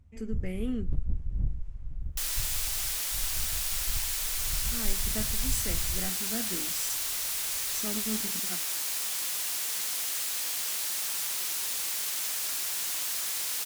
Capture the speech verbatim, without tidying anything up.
Tudo bem? Ah, aqui tá tudo certo, graças a Deus. Só um pouquinho.